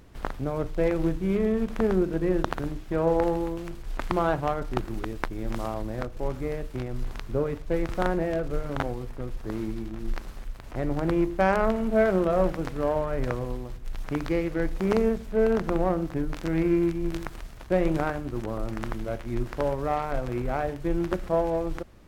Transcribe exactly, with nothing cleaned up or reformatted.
nor sail with you to the distant shore. My heart is with him, I'll never forget him, though his face I never more shall see. And when he found her love was royal, he gave her kisses, one, two, three, saying, I'm the one that you call Riley, I've been the cause